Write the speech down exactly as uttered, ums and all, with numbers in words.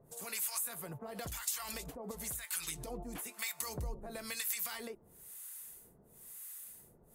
twenty-four seven, apply the pack round, make dough every second. We don't do tick, make bro, bro, tell him in if he violate.